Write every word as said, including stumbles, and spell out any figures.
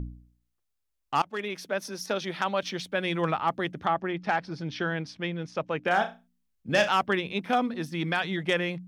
Operating expenses tells you how much you're spending in order to operate the property, taxes, insurance, maintenance, stuff like that. Net operating income is the amount you're getting